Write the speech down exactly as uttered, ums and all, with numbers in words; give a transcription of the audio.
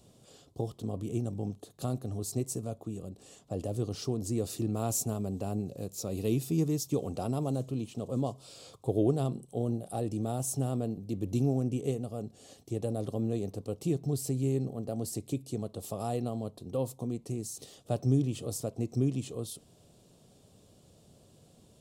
brauchte man bei einer beim Krankenhaus nicht zu evakuieren, weil da wäre schon sehr viel Maßnahmen dann äh, zu ergreifen gewesen. Ja, und dann haben wir natürlich noch immer Corona und all die Maßnahmen, die Bedingungen, die ändern, die dann halt neu interpretiert musste gehen und da musste kickt jemand der Vereine, mit den Dorfkomitees, was möglich ist, was nicht möglich ist.